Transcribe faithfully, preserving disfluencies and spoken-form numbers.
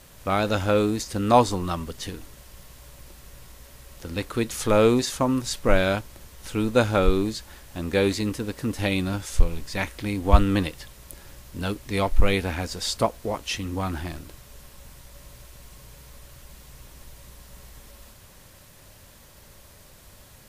via the hose to nozzle number two. The liquid flows from the sprayer through the hose and goes into the container for exactly one minute. Note the operator has a stopwatch in one hand.